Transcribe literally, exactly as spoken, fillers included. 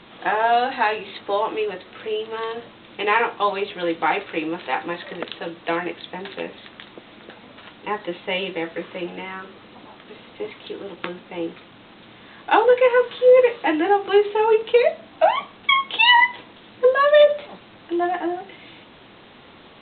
Oh, how you spoiled me with Prima. And I don't always really buy Prima that much because it's so darn expensive. I have to save everything now. This, this cute little blue thing. Oh, look at how cute. A little blue sewing kit. Oh, so cute. I love it. I love it. I love it.